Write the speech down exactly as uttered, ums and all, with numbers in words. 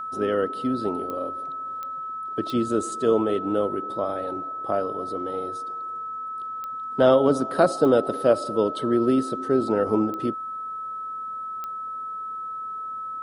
they are accusing you of." But Jesus still made no reply, and Pilate was amazed. Now it was the custom at the festival to release a prisoner whom the people